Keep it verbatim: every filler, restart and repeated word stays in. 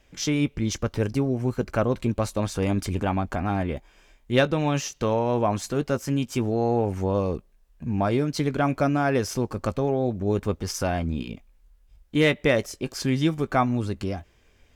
Плич подтвердил выход коротким постом в своем телеграм-канале. Я думаю, что вам стоит оценить его в моем телеграм-канале, ссылка которого будет в описании. И опять эксклюзив ВК музыки.